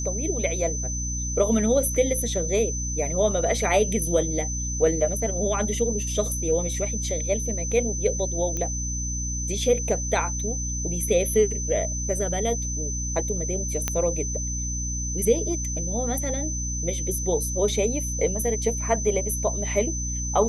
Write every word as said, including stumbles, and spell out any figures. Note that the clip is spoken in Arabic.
طويل ولعيالها، رغم ان هو ستيل لسه شغال. يعني هو ما بقاش عاجز ولا ولا مثلا وهو عنده شغله الشخصي، هو مش واحد شغال في مكان وبيقبض واو، لا دي شركه بتاعته وبيسافر كذا بلد وحالته الماديه متيسره جدا. وزائد ان هو مثلا مش بسباص، هو شايف مثلا شاف حد لابس طقم حلو او